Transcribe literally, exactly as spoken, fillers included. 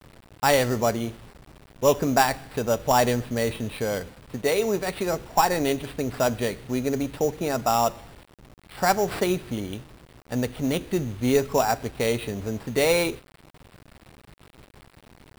Hi everybody, welcome back to the Applied Information Show. Today we've actually got quite an interesting subject. We're going to be talking about travel safely and the connected vehicle applications. And today